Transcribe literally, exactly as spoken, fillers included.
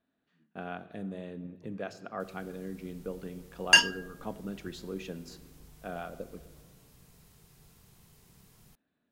uh, and then invest in our time and energy in building collaborative or complementary solutions uh, that would